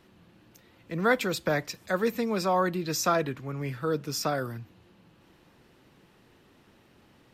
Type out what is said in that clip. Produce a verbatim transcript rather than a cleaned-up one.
In retrospect, everything was already decided when we heard the siren.